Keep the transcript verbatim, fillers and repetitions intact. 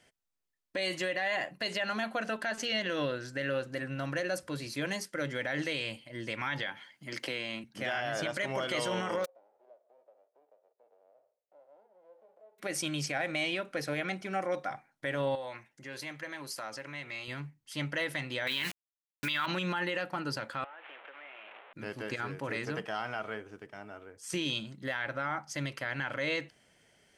Pues yo era, pues ya no me acuerdo casi de los, de los, del nombre de las posiciones, pero yo era el de, el de malla, el que, que dan Ya eras siempre como de porque eso uno ro- los... pues inicia de medio, pues obviamente uno rota, pero yo siempre me gustaba hacerme de medio, siempre defendía bien. Me iba muy mal era cuando sacaba, siempre me, me Se te, puteaban se, por se- se te eso. quedaba en la red, se te quedaba en la red. Sí, la verdad se me queda en la red.